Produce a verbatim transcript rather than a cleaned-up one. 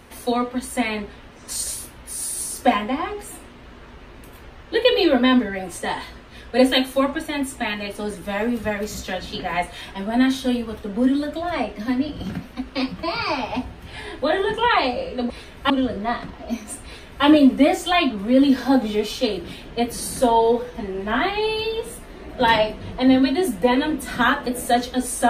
four percent spandex. Look at me remembering stuff. But it's like four percent spandex, so it's very, very stretchy, guys. And when I show you what the booty look like, honey, what it look like, the booty look nice. I mean, this like really hugs your shape. It's so nice. Like, and then with this denim top, it's such a